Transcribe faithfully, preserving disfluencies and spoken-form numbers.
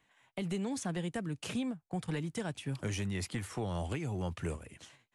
Elle dénonce un véritable crime contre la littérature. Eugénie, est-ce qu'il faut en rire ou en pleurer ?